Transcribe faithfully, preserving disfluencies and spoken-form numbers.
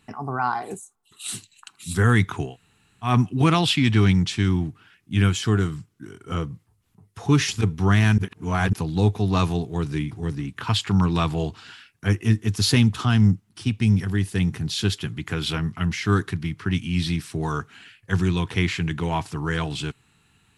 on the rise. Very cool. Um, what else are you doing to, you know, sort of uh, push the brand at the local level or the or the customer level, uh, at the same time keeping everything consistent? Because I'm I'm sure it could be pretty easy for every location to go off the rails if